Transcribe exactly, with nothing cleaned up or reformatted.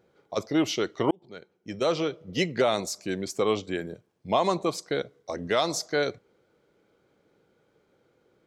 открывшая крупное и даже гигантские месторождения – Мамонтовское, Аганское.